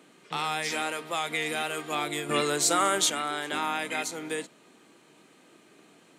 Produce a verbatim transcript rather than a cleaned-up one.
I got a pocket, got a pocket full of sunshine. I got some bitch.